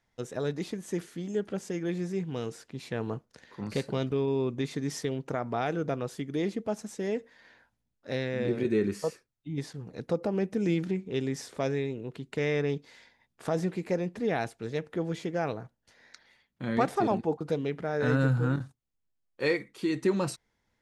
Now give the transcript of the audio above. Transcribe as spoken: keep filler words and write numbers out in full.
Ela deixa de ser filha para ser Igrejas Irmãs, que chama. Como Que é assim? quando deixa de ser um trabalho da nossa igreja e passa a ser. Livre é, to- deles. Isso, é totalmente livre. Eles fazem o que querem, fazem o que querem, entre aspas, é porque eu vou chegar lá. Ah, eu Pode falar um entendo. pouco também para aí depois. Aham. É que tem umas